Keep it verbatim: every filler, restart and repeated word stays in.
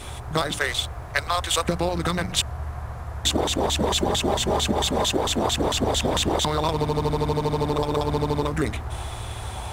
Guy's face. And now to suck up all the comments. Swash, swash, swash, swash, swash, swash, swash, swash, swash, swash, swash, swash, swash, swash, drink.